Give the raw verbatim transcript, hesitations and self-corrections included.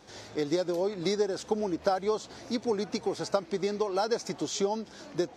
El día de hoy, líderes comunitarios y políticos están pidiendo la destitución de